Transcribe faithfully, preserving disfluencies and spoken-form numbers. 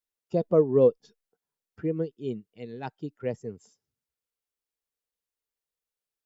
Keppel Road, Premier Inn, and Lucky Crescents.